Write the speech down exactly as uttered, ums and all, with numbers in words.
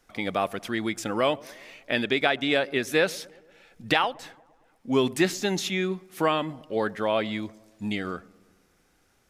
talking about for three weeks in a row. And the big idea is this: doubt will distance you from or draw you nearer.